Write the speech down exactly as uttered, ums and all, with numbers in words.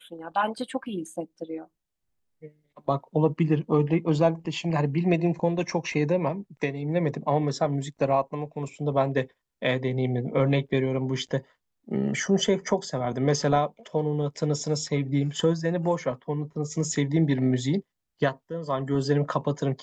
ya. Bence çok iyi hissettiriyor. Bak olabilir öyle, özellikle şimdi hani bilmediğim konuda çok şey demem, deneyimlemedim ama mesela müzikte rahatlama konusunda ben de e, deneyimledim. Örnek veriyorum, bu işte m, şunu şey çok severdim mesela, tonunu tınısını sevdiğim, sözlerini boş ver, tonunu tınısını sevdiğim bir müziğin yattığım zaman gözlerimi kapatırım,